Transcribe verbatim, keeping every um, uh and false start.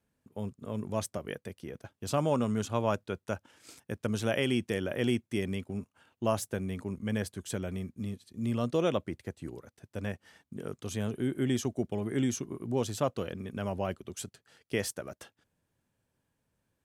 on, on vastaavia tekijöitä. Ja samoin on myös havaittu, että, että tämmöisillä eliiteillä, eliittien niin kuin lasten niin kuin menestyksellä, niin, niin niillä on todella pitkät juuret. Että ne tosiaan yli sukupolvi, yli vuosisatojen niin nämä vaikutukset kestävät.